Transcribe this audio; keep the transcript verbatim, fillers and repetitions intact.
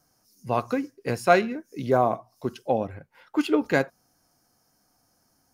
वाक़ई ऐसा ही है या कुछ और है? कुछ लोग कहते